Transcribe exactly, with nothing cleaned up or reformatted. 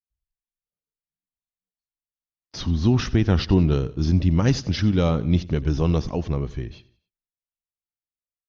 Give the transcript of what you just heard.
Zu so später Stunde sind die meisten Schüler nicht mehr besonders aufnahmefähig.